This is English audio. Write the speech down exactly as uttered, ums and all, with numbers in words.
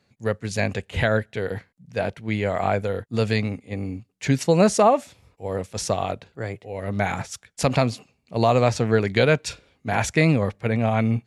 represent a character that we are either living in truthfulness of or a facade, right, or a mask. Sometimes a lot of us are really good at masking or putting on